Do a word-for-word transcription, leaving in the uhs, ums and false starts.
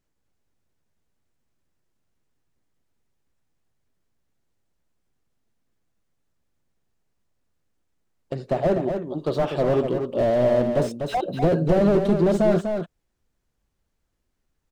انت حلو، انت صح برضه. آه بس ده ده ده نقطة مثلا.